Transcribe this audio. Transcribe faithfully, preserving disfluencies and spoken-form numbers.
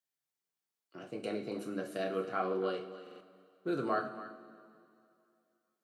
I think anything from the Fed would probably move the market.